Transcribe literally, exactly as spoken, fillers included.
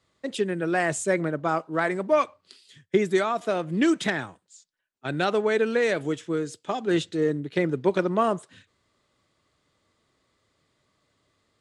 mentioned in the last segment about writing a book. He's the author of New Towns, Another Way to Live, which was published and became the book of the month